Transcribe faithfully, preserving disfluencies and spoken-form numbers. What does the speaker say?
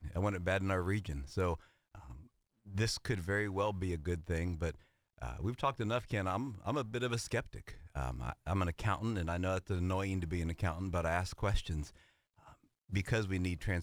I want it bad in our region. So um, this could very well be a good thing, but uh, we've talked enough, Ken. I'm I'm a bit of a skeptic. Um, I, I'm an accountant, and I know it's annoying to be an accountant, but I ask questions um, because we need transparency.